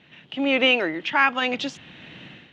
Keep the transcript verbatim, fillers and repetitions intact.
commuting or you're traveling. It just